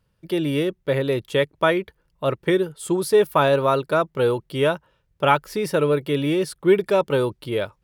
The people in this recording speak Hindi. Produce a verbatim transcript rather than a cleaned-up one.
के लिए पहले चैकपॉइट और फिर सूसे फ़ायरवॉल का प्रयोग किया, प्रॉक्सी सर्वर के लिए स्क्विड का प्रयोग किया।